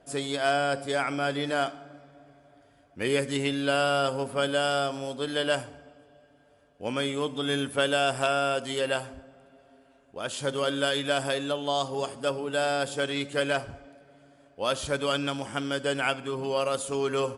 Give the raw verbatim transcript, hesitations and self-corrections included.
سيئات أعمالنا من يهده الله فلا مضل له ومن يضلل فلا هادي له وأشهد أن لا إله إلا الله وحده لا شريك له وأشهد أن محمدًا عبده ورسوله